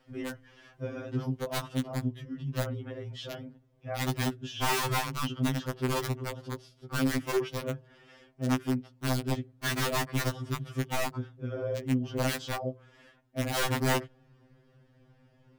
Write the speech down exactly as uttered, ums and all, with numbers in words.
weer uh, de groepen acht van het avontuur die daar niet mee eens zijn. Ja, het is zo ruim tussen gemeenschap te lopen gebracht, dat, dat kan je niet voorstellen. En ik vind, uh, dus ik probeer elke keer dat gevoel te vertolken uh, in onze rechtszaal. En eigenlijk